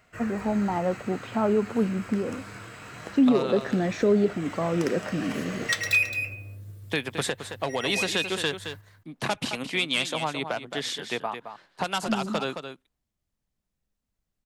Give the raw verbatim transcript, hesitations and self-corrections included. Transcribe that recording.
到时候买的股票又不一定，就有的可能收益很高，呃、有的可能就是。对对，不是，呃，我的意思是，就是它平均年生化率百分之十，对吧？它纳斯达克的